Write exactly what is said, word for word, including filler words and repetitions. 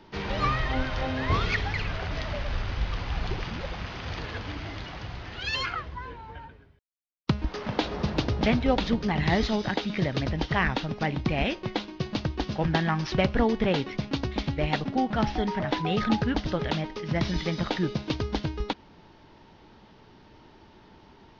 Bent u op zoek naar huishoudartikelen met een K van kwaliteit? Kom dan langs bij ProTrade. Wij hebben koelkasten vanaf negen kub tot en met zesentwintig kub.